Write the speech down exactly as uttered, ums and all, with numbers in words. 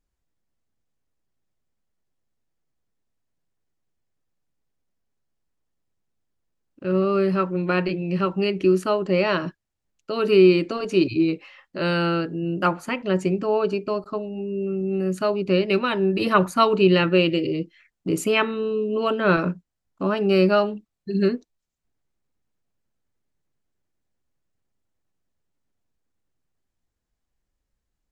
Ơi, học bà định học nghiên cứu sâu thế à? Tôi thì tôi chỉ ờ, đọc sách là chính thôi chứ tôi không sâu như thế. Nếu mà đi học sâu thì là về để để xem luôn hả? Có hành nghề không? Ừ.